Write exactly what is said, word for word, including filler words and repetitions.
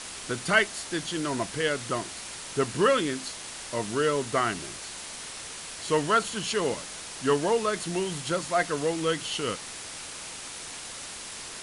the tight stitching on a pair of dunks, the brilliance of real diamonds. So rest assured, your Rolex moves just like a Rolex should.